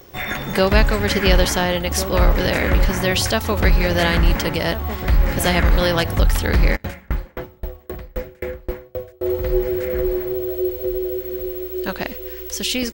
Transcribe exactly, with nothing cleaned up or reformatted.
go back over to the other side and explore over there, because there's stuff over here that I need to get, because I haven't really like looked through here. Okay, so she's